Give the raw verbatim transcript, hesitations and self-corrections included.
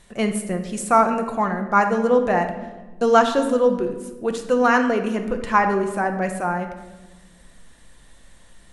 instant he saw in the corner, by the little bed, Elisha's little boots, which the landlady had put tidily side by side.